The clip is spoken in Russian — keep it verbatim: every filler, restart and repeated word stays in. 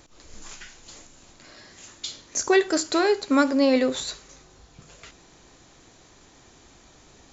сколько стоит магнелиус